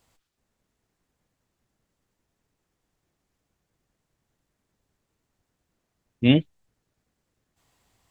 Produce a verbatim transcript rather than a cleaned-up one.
هم؟